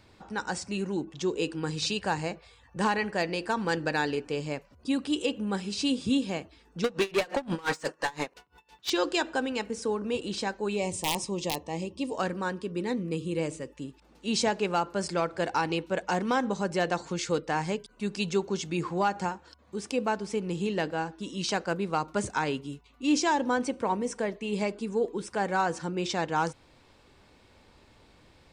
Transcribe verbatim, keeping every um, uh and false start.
अपना असली रूप जो एक महिषी का है धारण करने का मन बना लेते हैं, क्योंकि एक महिषी ही है जो भेड़िया को मार सकता है। शो के अपकमिंग एपिसोड में ईशा को यह एहसास हो जाता है कि वो अरमान के बिना नहीं रह सकती। ईशा के वापस लौटकर आने पर अरमान बहुत ज्यादा खुश होता है, क्योंकि जो कुछ भी हुआ था उसके बाद उसे नहीं लगा कि ईशा कभी वापस आएगी। ईशा अरमान से प्रॉमिस करती है कि वो उसका राज हमेशा राज